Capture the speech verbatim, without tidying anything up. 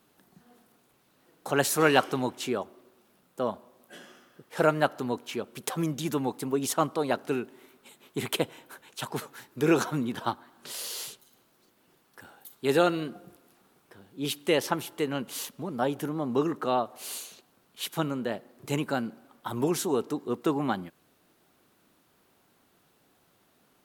콜레스테롤 약도 먹지요. 또 혈압약도 먹지요. 비타민 D도 먹지. 뭐 이상한 또 약들 이렇게 자꾸 늘어갑니다. 그 예전 그 이십 대, 삼십 대는 뭐 나이 들으면 먹을까 싶었는데 되니까 안 먹을 수가 없더구만요.